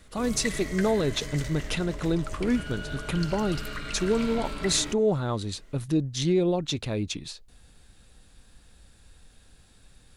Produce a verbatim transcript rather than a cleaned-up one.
Scientific knowledge and mechanical improvement have combined to unlock the storehouses of the geologic ages.